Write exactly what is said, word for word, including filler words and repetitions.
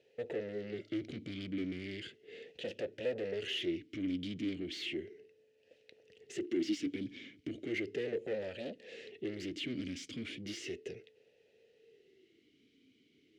encore et plus terrible mère, car t'as plein de marchés pour les guider aux cieux. Cette poésie s'appelle « Pourquoi je t'aime, ô Marie » et nous étions à la strophe dix-sept.